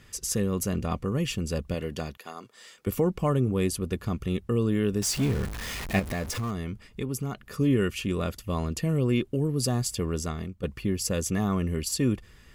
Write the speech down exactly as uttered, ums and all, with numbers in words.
sales and operations at Better dot com before parting ways with the company earlier this year. At that time, it was not clear if she left voluntarily or was asked to resign, but Pierce says now in her suit,